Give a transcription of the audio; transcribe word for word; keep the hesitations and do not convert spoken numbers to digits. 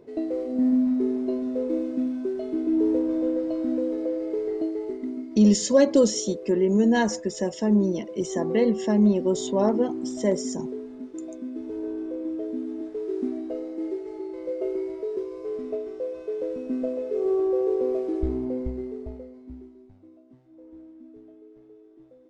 Il souhaite aussi que les menaces que sa famille et sa belle-famille reçoivent cessent.